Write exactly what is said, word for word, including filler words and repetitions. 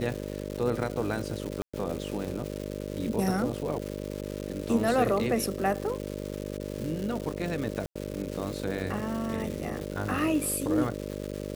todo el rato lanza su plato al suelo y bota ya. toda su agua. Entonces, ¿y no lo rompe Evi, su plato? No, porque es de metal. Entonces... Ah, eh, ya. Ah, Ay, sí. Problema,